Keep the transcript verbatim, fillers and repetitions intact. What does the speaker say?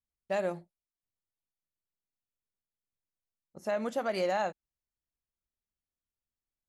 Claro. O sea, hay mucha variedad.